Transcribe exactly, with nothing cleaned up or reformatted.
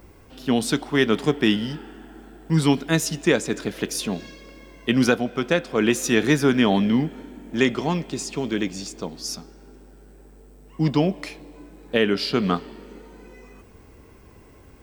qui ont secoué notre pays nous ont incités à cette réflexion et nous avons peut-être laissé résonner en nous les grandes questions de l'existence. Où donc est le chemin ?